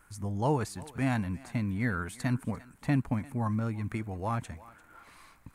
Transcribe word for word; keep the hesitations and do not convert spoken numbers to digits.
It's the lowest it's been in ten years, ten point four million people watching.